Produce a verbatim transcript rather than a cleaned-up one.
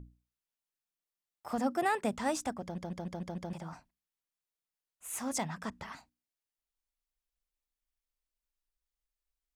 孤独なんて大したことんとんとんとんとんとんけど、そうじゃなかった。